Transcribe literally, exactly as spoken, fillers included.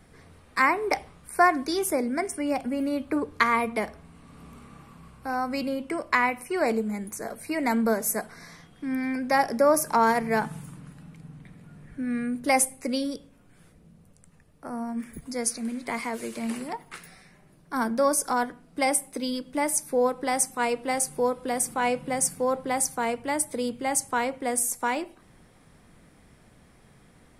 and for these elements we, we need to add uh, we need to add few elements, uh, few numbers. Um, the, those are uh, um, plus three, um, just a minute, I have written here. Uh, those are plus three, plus four, plus five, plus four, plus five, plus four, plus five, plus three, plus five, plus five,